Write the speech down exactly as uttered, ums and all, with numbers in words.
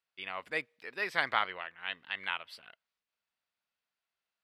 You know, if they if they sign Bobby Wagner, I'm I'm not upset.